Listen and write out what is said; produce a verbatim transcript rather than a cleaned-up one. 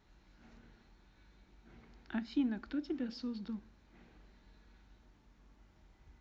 афина кто тебя создал